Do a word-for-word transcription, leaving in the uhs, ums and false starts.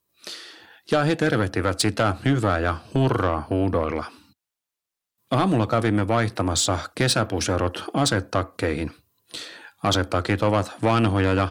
Ja he tervehtivät sitä hyvää ja hurraa huudoilla. Aamulla kävimme vaihtamassa kesäpuserot asetakkeihin. Asetakit ovat vanhoja ja